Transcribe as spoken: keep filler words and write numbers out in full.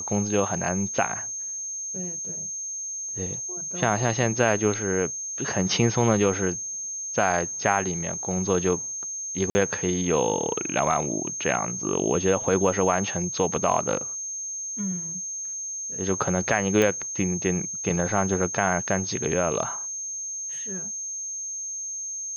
工资就很难攒。对对对，像像现在就是很轻松的，就是在家里面工作就一个月可以有两万五这样子，我觉得回国是完全做不到的。嗯，也就可能干一个月顶顶顶得上，就是干干几个月了。是。